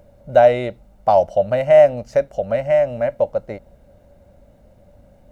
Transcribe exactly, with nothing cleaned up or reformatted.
ไดเป่าผมให้แห้งเช็ดผมให้แห้งไหมปกติ